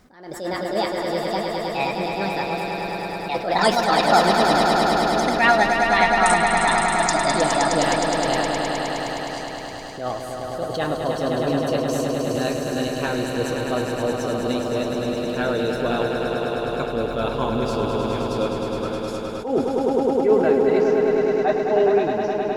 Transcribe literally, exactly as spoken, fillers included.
Men ved siden av, så vet jeg ikke, jeg tror det er alt, alt, alt. Got the jammer pods on the wingtips, and then it carries the sort of photo pods underneath it, and then it can carry as well a couple of uh, harm missiles on the outside. Ooh, ooh, ooh, you'll know this. F four E's.